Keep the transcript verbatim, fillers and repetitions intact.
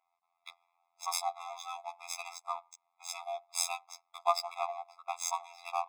soixante-douze route de Célestin, zéro sept trois cent quarante à Saint-Vézérin.